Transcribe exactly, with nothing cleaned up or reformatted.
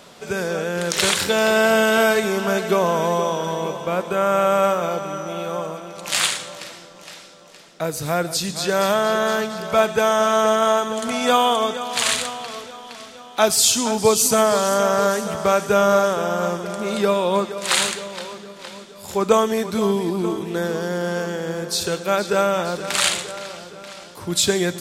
به خیمگاه بدم میاد، از هرچی جنگ بدم میاد، از شوب و سنگ بدم میاد. خدا میدونه چقدر کوچه